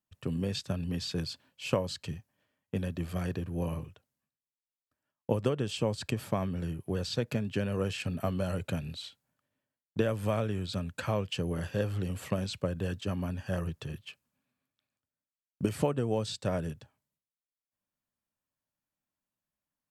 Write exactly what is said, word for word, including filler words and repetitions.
to Mister and Missus Shosky in a divided world. Although the Shosky family were second-generation Americans, their values and culture were heavily influenced by their German heritage. Before the war started,